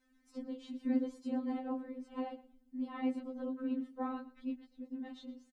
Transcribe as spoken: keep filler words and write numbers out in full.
Instantly she threw the steel net over his head, and the eyes of a little green frog peeped through the meshes.